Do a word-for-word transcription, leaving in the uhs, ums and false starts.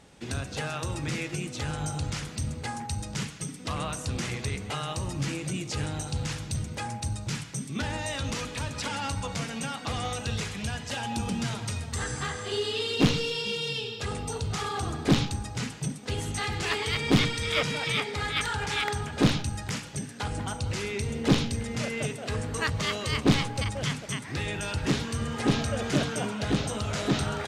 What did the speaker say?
ना जाओ मेरी जान, पास मेरे आओ मेरी जान। मैं अंगूठा छाप पढ़ना और लिखना जानू ना। मेरा दिल